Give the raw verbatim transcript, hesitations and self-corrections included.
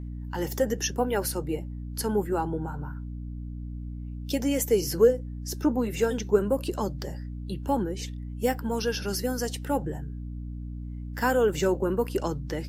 ale wtedy przypomniał sobie, co mówiła mu mama. Kiedy jesteś zły, spróbuj wziąć głęboki oddech i pomyśl, jak możesz rozwiązać problem. Karol wziął głęboki oddech